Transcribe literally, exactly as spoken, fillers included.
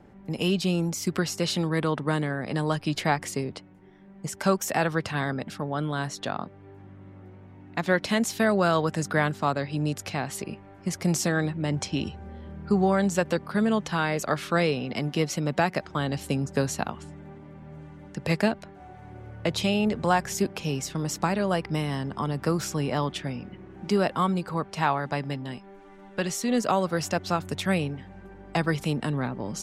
an aging, superstition-riddled runner in a lucky tracksuit, is coaxed out of retirement for one last job. After a tense farewell with his grandfather, he meets Cassie, his concerned mentee, who warns that their criminal ties are fraying and gives him a backup plan if things go south. The pickup? A chained black suitcase from a spider-like man on a ghostly L train, due at Omnicorp Tower by midnight. But as soon as Oliver steps off the train, everything unravels.